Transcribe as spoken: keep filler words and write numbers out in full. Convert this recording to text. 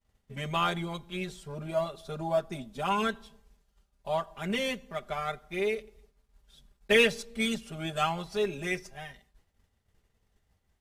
बीमारियों की शुरुआती जांच और अनेक प्रकार के टेस्ट की सुविधाओं से लैस हैं।